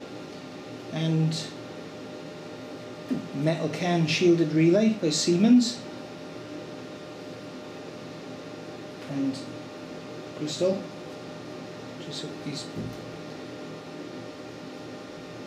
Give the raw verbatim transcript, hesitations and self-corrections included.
and metal can shielded relay by Siemens, and crystal, just so these